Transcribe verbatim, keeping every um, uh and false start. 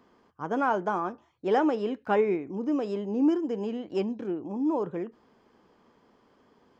அதனால்தான் இளமையில் கள், முதுமையில் நிமிர்ந்து நில் என்று முன்னோர்கள்